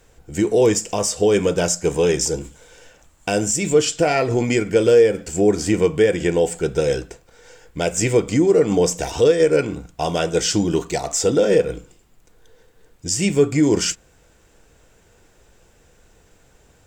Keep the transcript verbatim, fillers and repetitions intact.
wie oist as heume das gewesen. An sieben Stahl haben wir gelehrt, wo sieben Bergen aufgeteilt. Mit sieben Jahren musste hören, am an der Schule auch gar zu lehren. Sieben Jahre